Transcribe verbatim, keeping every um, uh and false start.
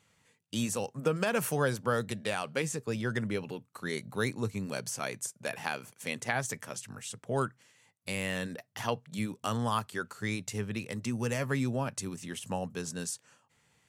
easel. The metaphor is broken down. Basically, you're going to be able to create great-looking websites that have fantastic customer support and help you unlock your creativity and do whatever you want to with your small business